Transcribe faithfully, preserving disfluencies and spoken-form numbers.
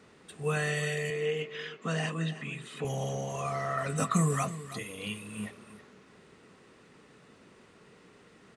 Way, well, that was before the corrupting.